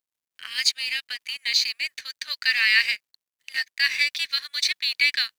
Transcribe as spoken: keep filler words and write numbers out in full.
आज मेरा पति नशे में धुत होकर आया है। लगता है कि वह मुझे पीटेगा।